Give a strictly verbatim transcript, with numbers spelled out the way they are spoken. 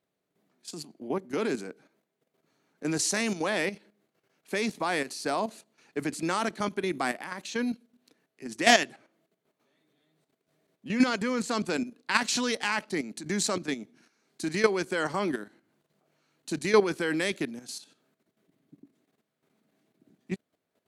He says, what good is it? In the same way, faith by itself, if it's not accompanied by action, is dead. You not doing something, actually acting to do something to deal with their hunger, to deal with their nakedness.